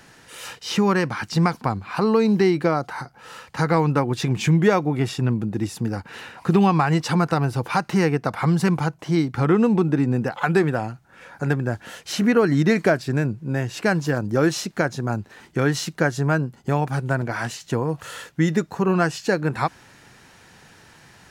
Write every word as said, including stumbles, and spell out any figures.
시월의 마지막 밤 할로윈데이가 다, 다가온다고 지금 준비하고 계시는 분들이 있습니다. 그동안 많이 참았다면서 파티해야겠다, 밤샘 파티 벼르는 분들이 있는데 안 됩니다. 안 됩니다. 십일월 일일까지는 네, 시간 제한 열 시까지만 열 시까지만 영업한다는 거 아시죠? 위드 코로나 시작은 다